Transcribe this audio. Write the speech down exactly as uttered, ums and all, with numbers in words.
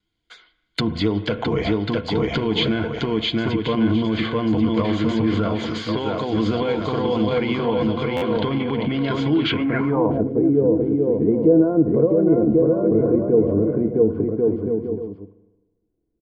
Тут дело такое, дело такое, точно, точно. Степан вновь попытался связаться. Сокол вызывает Крону, прием, прием. Кто-нибудь меня слышит? Прием, прием. Лейтенант Пронин, прохрипел, прохрипел, прохрипел.